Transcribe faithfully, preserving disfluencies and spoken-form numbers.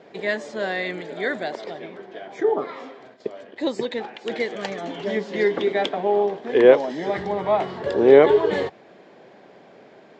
I guess I'm your best buddy. Sure. Because look at look at my uh, you, you you got the whole thing yep. going. You're like one of us. Yep.